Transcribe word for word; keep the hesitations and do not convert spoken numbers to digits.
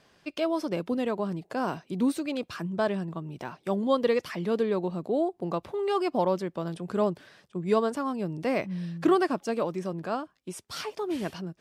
깨워서 내보내려고 하니까 이 노숙인이 반발을 한 겁니다. 영무원들에게 달려들려고 하고 뭔가 폭력이 벌어질 뻔한 좀 그런 좀 위험한 상황이었는데 음. 그런데 갑자기 어디선가 이 스파이더맨이 나타나